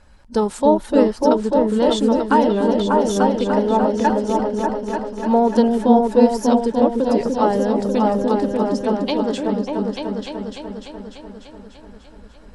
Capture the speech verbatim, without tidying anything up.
Though four-fifths of the population of Ireland are Celtic and Roman Catholic, more than four-fifths of the property of Ireland belong to the Protestant Englishmen.